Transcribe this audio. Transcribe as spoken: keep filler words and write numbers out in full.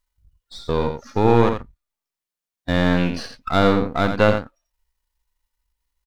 So four, and I at that